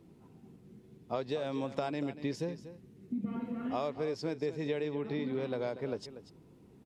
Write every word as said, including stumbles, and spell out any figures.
और मुल्तानी मिट्टी से, और फिर इसमें देसी जड़ी बूटी जो है लगा के लच्छा